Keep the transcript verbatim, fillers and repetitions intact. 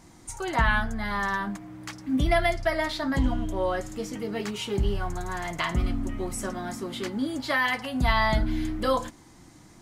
ko lang na hindi naman pala siya malungkot kasi diba usually yung mga dami nagpo-post sa mga social media, ganyan. Though,